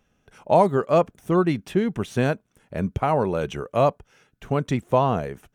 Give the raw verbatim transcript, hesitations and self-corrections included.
Augur up thirty-two percent, and PowerLedger up twenty-five